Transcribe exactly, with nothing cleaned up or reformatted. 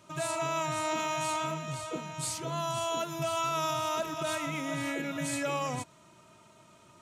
درم شالlar beyliyor